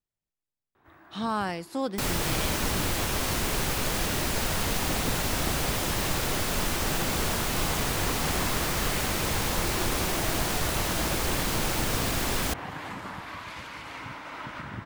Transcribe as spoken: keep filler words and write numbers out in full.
はい、そうですね。